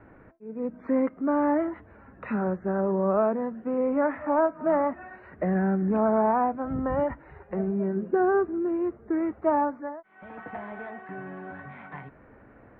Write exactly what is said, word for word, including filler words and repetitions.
Baby, take mine, cause I wanna be your husband, and I'm your Iron Man, and you love me three thousand.